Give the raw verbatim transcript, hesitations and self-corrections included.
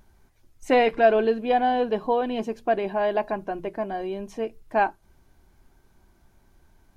Se declaró lesbiana desde joven y es expareja de la cantante canadiense Ka.